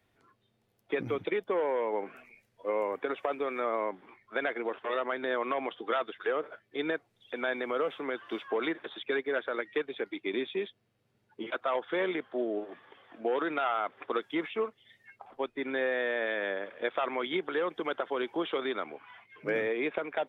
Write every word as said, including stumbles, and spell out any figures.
Και το τρίτο, τέλος πάντων, δεν είναι ακριβώς πρόγραμμα, είναι ο νόμος του κράτους πλέον, είναι να ενημερώσουμε τους πολίτες της Κέρκυρας αλλά και τις επιχειρήσεις για τα ωφέλη που μπορούν να προκύψουν από την εφαρμογή πλέον του μεταφορικού ισοδύναμου. Mm. Ε, ήρθαν κάποιες